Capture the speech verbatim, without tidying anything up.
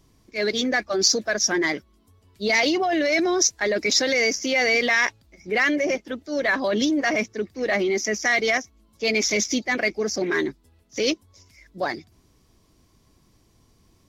que brinda con su personal. Y ahí volvemos a lo que yo le decía de las grandes estructuras o lindas estructuras innecesarias que necesitan recurso humano, ¿sí? Bueno,